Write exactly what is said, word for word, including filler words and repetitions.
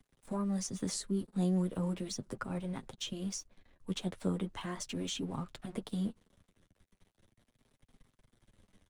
formless as the sweet languid odors of the garden at the Chase, which had floated past her as she walked by the gate.